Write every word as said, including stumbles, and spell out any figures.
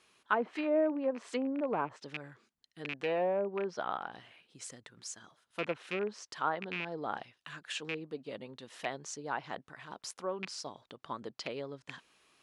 I fear we have seen the last of her. And there was I, he said to himself, for the first time in my life, actually beginning to fancy I had perhaps thrown salt upon the tail of that